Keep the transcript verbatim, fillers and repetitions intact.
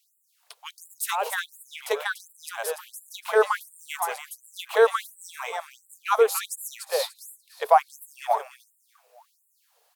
God, you take care of this. You care of my finances. You care of my family. The other sixty days, if I want.